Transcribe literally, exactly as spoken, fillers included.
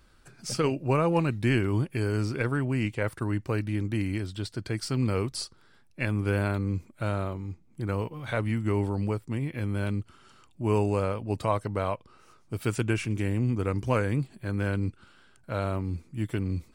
So what I want to do is every week after we play D and D is just to take some notes and then, um, you know, have you go over them with me, and then we'll uh, we'll talk about the fifth edition game that I'm playing, and then um, you can